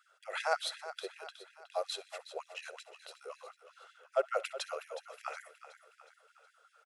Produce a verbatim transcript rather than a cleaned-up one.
Perhaps he continued, glancing from one gentleman to the other. I'd better tell you the fact.